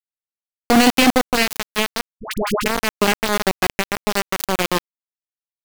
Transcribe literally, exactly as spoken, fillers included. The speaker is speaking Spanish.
Con el tiempo fue